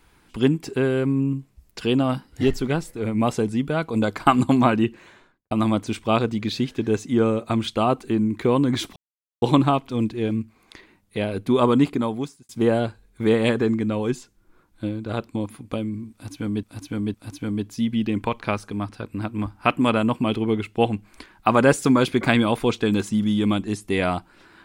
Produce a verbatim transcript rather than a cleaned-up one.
Sprint-Trainer ähm, hier zu Gast, äh, Marcel Sieberg. Und da kam nochmal die, kam noch mal zur Sprache die Geschichte, dass ihr am Start in Körne gesprochen habt und ähm, ja, du aber nicht genau wusstest, wer, wer er denn genau ist. Äh, da hat man beim, als wir mit, als wir mit, als wir mit Sibi den Podcast gemacht hatten, hatten wir, hatten wir da nochmal drüber gesprochen. Aber das zum Beispiel kann ich mir auch vorstellen, dass Sibi jemand ist, der